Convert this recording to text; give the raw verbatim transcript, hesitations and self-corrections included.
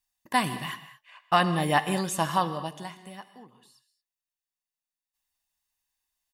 Päivä. Anna ja Elsa haluavat lähteä ulos.